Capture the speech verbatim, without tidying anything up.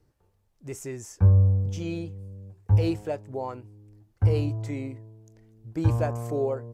This is G, A flat one, A two, B flat four,